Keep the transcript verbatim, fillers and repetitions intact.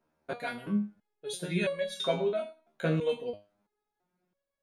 A Cannon estaria més còmode que en la por.